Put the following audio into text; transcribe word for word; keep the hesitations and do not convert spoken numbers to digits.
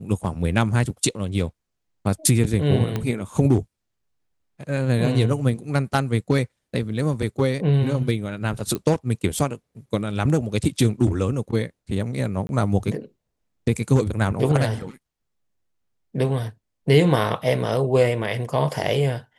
được khoảng mười năm hai mươi triệu là nhiều, và chi phí thành phố ừ. có khi là không đủ. Nên là ừ. nhiều lúc mình cũng lăn tăn về quê, tại vì nếu mà về quê ấy, ừ. nếu mà mình gọi là làm thật sự tốt, mình kiểm soát được, còn là nắm được một cái thị trường đủ lớn ở quê ấy, thì em nghĩ là nó cũng là một cái cái, cái cơ hội việc làm nó cũng khá là nhiều. Đúng rồi. Nếu mà em ở quê mà em có thể